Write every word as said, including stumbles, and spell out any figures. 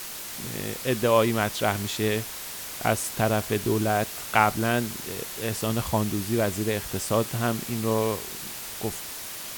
ادعایی مطرح میشه از طرف دولت. قبلا احسان خاندوزی وزیر اقتصاد هم این رو گفت